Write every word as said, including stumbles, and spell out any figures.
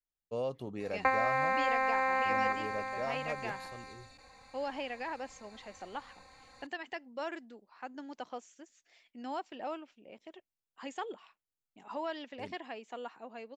خطوات هي وبيرجعها. بيرجعها، هي بقى ولما دي الفكرة، بيرجعها بيحصل هيرجعها. ايه؟ هو هيرجعها بس هو مش هيصلحها. فانت محتاج برضو حد متخصص، ان هو في الاول وفي الاخر هيصلح. يعني هو اللي في حلو. الاخر هيصلح او هيبص